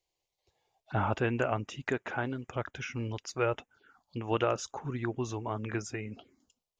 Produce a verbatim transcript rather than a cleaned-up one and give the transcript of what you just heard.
Er hatte in der Antike keinen praktischen Nutzwert und wurde als Kuriosum angesehen.